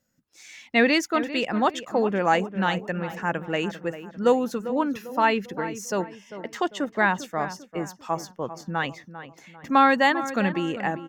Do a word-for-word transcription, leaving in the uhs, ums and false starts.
Now, it is going to be a much colder light night than we've had of late, with lows of one to five degrees, so a touch of grass frost is possible tonight. Tomorrow then, it's going to be a